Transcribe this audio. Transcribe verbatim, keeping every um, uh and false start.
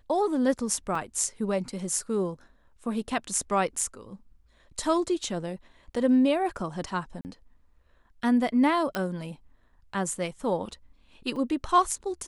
All the little sprites who went to his school, for he kept a sprite school, told each other that a miracle had happened, and that now only, as they thought, it would be possible to